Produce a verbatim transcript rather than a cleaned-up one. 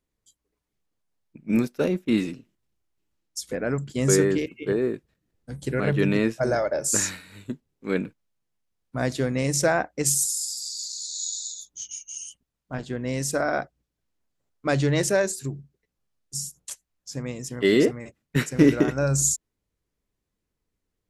No está difícil. Espera, lo pienso Pues, que pues, no quiero repetir mayonesa. palabras. Bueno, Mayonesa es... Mayonesa... Mayonesa es true. Es- Se me, se me, se ¿qué? me, se me traban las...